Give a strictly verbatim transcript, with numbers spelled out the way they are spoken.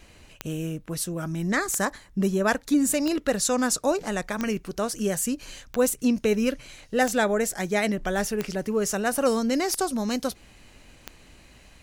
eh, pues su amenaza de llevar quince mil personas hoy a la Cámara de Diputados y así pues impedir las labores allá en el Palacio Legislativo de San Lázaro, donde en estos momentos